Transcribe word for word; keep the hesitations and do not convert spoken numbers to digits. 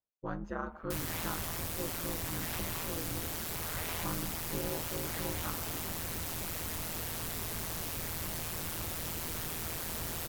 玩家可以下载或特制手册为穿梭欧洲大陆。